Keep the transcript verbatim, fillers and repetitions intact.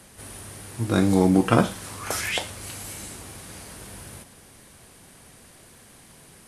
Tengo botas.